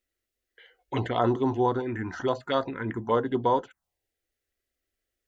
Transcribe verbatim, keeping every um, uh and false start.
Unter anderem wurde in den Schlossgarten ein Gebäude gebaut.